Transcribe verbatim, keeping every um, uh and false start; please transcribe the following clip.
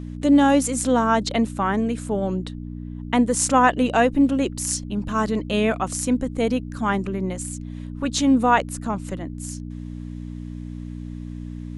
The nose is large and finely formed, and the slightly opened lips impart an air of sympathetic kindliness which invites confidence.